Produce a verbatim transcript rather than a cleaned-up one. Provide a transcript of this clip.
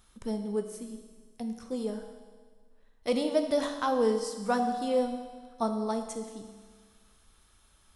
been woodsy and clear, and even the hours run here on lighter feet.